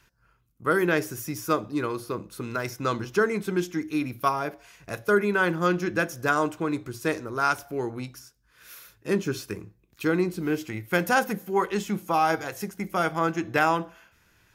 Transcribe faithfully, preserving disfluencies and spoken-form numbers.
Very nice to see some, you know, some some nice numbers. Journey into Mystery eighty-five at thirty-nine hundred. That's down twenty percent in the last four weeks. Interesting. Journey into Mystery. Fantastic Four issue five at sixty-five hundred, down